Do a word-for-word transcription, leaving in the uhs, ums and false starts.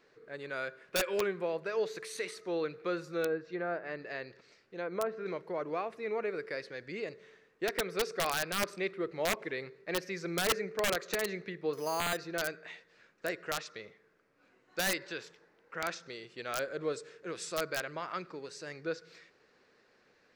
And, you know, they're all involved, they're all successful in business, you know, and, and you know, most of them are quite wealthy and whatever the case may be. And here comes this guy, and now it's network marketing, and it's these amazing products changing people's lives, you know, and they crushed me. They just crushed me, you know. It was it was so bad. And my uncle was saying this.